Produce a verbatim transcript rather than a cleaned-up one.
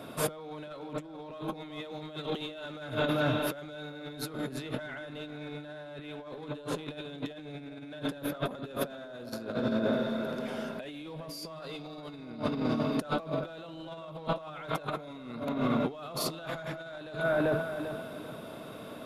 توفون أجوركم يوم القيامة فمن زحزح عن النار وأدخل الجنة فقد فاز. أيها الصائمون، تقبل الله طاعتكم وأصلح حالكم